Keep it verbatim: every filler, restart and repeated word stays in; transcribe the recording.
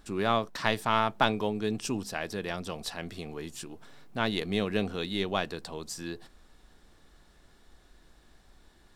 主要开发办公跟住宅这两种产品为主，那也没有任何业外的投资。